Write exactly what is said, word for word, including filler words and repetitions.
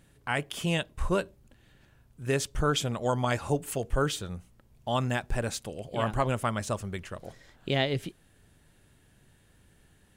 I can't put this person or my hopeful person on that pedestal, or yeah. I'm probably going to find myself in big trouble. Yeah, if